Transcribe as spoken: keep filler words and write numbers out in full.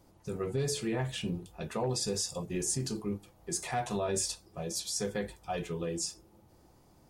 The reverse reaction hydrolysis of the acetyl group is catalyzed by a specific hydrolase.